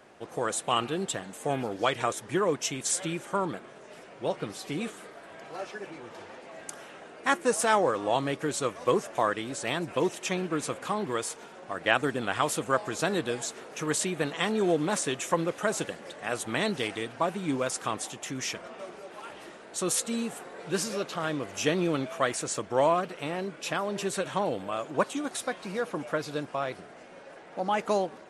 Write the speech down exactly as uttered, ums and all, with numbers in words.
Correspondent and former White House bureau chief Steve Herman. Welcome, Steve. Pleasure to be with you. At this hour, lawmakers of both parties and both chambers of Congress are gathered in the House of Representatives to receive an annual message from the president, as mandated by the U S Constitution. So, Steve, this is a time of genuine crisis abroad and challenges at home. Uh, what do you expect to hear from President Biden? Well, Michael,